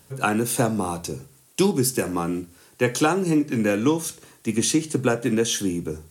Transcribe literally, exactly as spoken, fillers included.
Eine Fermate. Du bist der Mann. Der Klang hängt in der Luft, die Geschichte bleibt in der Schwebe.